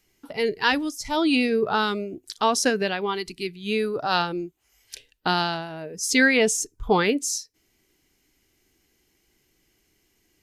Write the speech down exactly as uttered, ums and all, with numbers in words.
And I will tell you um, also that I wanted to give you um, uh, serious points